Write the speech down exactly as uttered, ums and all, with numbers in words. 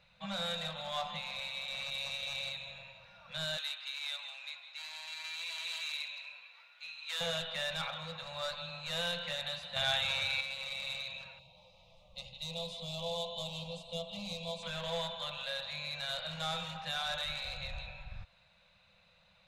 الرحمن الرحيم مالك يوم الدين إياك نعبد وإياك نستعين اهدنا الصراط المستقيم صراط الذين أنعمت عليهم